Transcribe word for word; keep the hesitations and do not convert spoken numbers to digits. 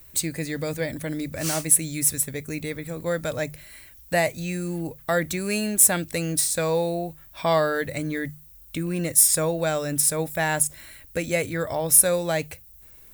too, because you're both right in front of me, and obviously you specifically, David Kilgour, but like that you are doing something so hard and you're doing it so well and so fast, but yet you're also like